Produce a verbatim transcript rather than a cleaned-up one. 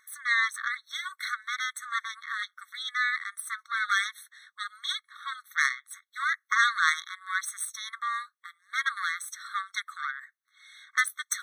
Listeners, are you committed to living a greener and simpler life? Well, meet HomeThreads, your ally in more sustainable and minimalist home decor. As the